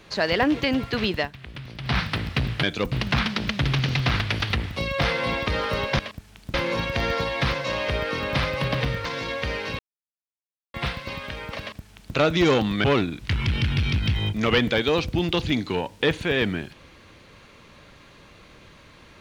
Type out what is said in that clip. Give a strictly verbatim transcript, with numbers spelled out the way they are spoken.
Adelante en tu vida. Metro. Radio Mol noventa y dos punto cinco F M.